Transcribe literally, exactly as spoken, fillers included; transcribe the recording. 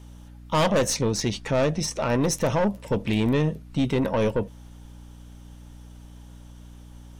Arbeitslosigkeit ist eines der Hauptprobleme, die den Euro